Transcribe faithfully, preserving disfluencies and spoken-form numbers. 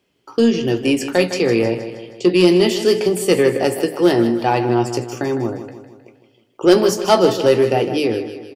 inclusion of these criteria to be initially considered as the G L I M diagnostic framework. G L I M was published later that year,